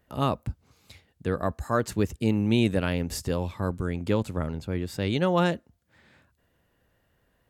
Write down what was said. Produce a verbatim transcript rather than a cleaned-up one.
up, there are parts within me that I am still harboring guilt around. And so I just say, you know what?